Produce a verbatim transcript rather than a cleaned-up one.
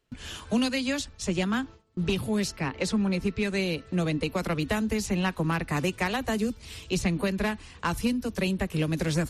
Uno de ellos se llama Vijuesca. Es un municipio de noventa y cuatro habitantes en la comarca de Calatayud y se encuentra a ciento treinta kilómetros de